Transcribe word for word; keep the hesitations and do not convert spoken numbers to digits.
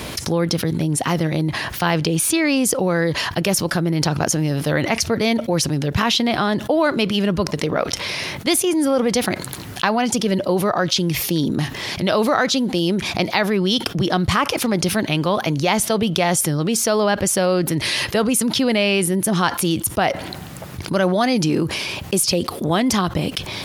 explore different things either in five day series, or a guest will come in and talk about something that they're an expert in or something they're passionate on, or maybe even a book that they wrote. This season's a little bit different. I wanted to give an overarching theme, an overarching theme. And every week we unpack it from a different angle. And yes, there'll be guests and there'll be solo episodes and there'll be some Q and A's and some hot seats, but what I want to do is take one topic,